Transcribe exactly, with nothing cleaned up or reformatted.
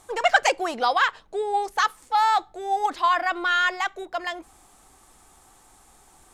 มึงจะไม่เข้าใจกูอีกเหรอว่ากูซัฟเฟอร์กูทรมานและกูกำลัง